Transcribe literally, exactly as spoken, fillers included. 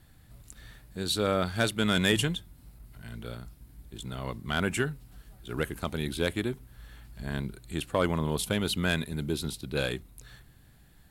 is, uh, has been an agent and uh, is now a manager. He's a record company executive, and he's probably one of the most famous men in the business today.